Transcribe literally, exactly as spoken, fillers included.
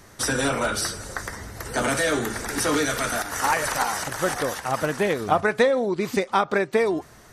C D Rs. Que apreteu, us heu de apretar. Ahí está. Perfecto. Apreteu. Apreteu, dice apreteu.